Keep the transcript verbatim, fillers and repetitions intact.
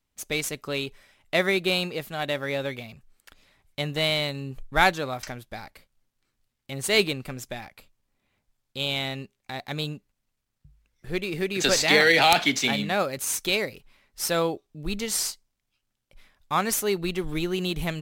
It's basically every game, if not every other game. And then Radulov comes back. And Seguin comes back. And, I, I mean, who do you, who do you it's put down? It's a scary down? hockey team. I know, it's scary. So we just, honestly, we really need him